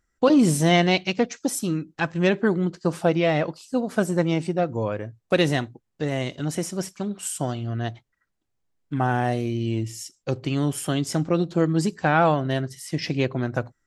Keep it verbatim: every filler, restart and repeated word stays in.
Pois é, né? É que, tipo assim, a primeira pergunta que eu faria é: o que que eu vou fazer da minha vida agora? Por exemplo, é, eu não sei se você tem um sonho, né? Mas eu tenho o sonho de ser um produtor musical, né? Não sei se eu cheguei a comentar